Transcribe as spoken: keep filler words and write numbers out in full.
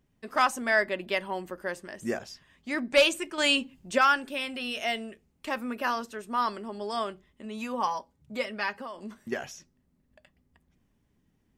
across America to get home for Christmas. Yes. You're basically John Candy and Kevin McAllister's mom in Home Alone in the U-Haul getting back home. Yes.